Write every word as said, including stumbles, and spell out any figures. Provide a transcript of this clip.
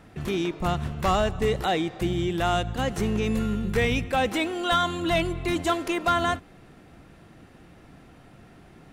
Gipa bad aiti la ka jingim gei ka jinglam lenti jongki balat